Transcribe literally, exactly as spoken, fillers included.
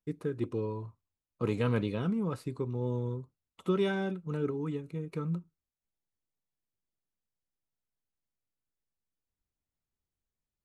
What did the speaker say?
¿Viste? Tipo origami, origami o así como tutorial, una grulla, ¿qué, qué onda?